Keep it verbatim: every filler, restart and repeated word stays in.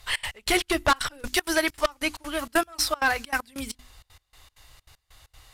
quelque part, euh, que vous allez pouvoir découvrir demain soir à la Gare du Midi.